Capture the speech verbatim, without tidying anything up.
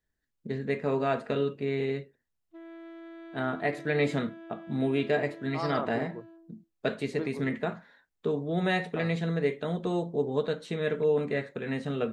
जैसे देखा होगा आजकल के एक्सप्लेनेशन, मूवी का हाँ एक्सप्लेनेशन हाँ आता है बिल्कुल पच्चीस से तीस बिल्कुल। मिनट का। तो वो मैं हाँ एक्सप्लेनेशन में देखता हूँ, तो वो बहुत अच्छी मेरे को उनके एक्सप्लेनेशन